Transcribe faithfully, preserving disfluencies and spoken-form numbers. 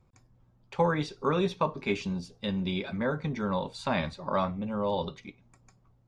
Torrey's earliest publications in the "American Journal of Science" are on mineralogy.